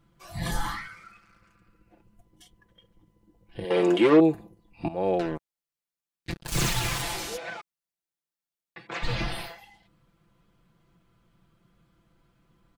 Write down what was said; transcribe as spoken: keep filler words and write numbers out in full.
And you move.